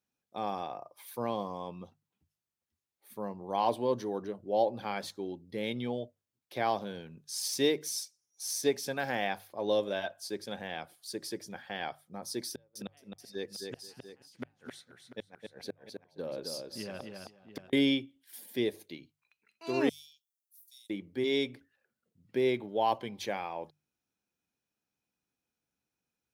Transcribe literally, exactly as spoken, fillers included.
uh, from, from Roswell, Georgia, Walton High School, Daniel Calhoun, six, six and a half. I love that. Six and a half, six, six and a half, not six, seven, not six, six, six. It does. Yeah, yeah, yeah. three fifty. three fifty. Big, big whopping child.